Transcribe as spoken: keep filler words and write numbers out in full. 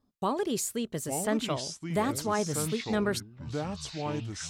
Quality sleep is essential. Sleep That's is why essential. the Sleep Number That's why the